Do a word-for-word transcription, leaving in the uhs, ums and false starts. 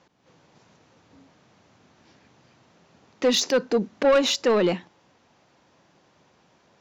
ты что тупой что ли